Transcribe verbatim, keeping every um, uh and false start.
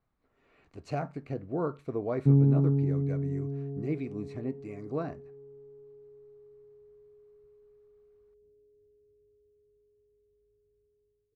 The tactic had worked for the wife of another P O W, Navy Lieutenant Dan Glenn.